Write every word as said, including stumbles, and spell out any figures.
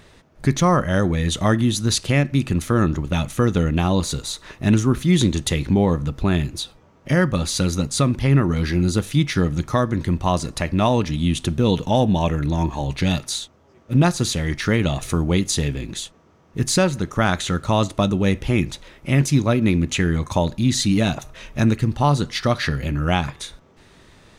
Qatar Airways argues this can't be confirmed without further analysis, and is refusing to take more of the planes. Airbus says that some paint erosion is a feature of the carbon composite technology used to build all modern long-haul jets, a necessary trade-off for weight savings. It says the cracks are caused by the way paint, anti-lightning material called E C F, and the composite structure interact.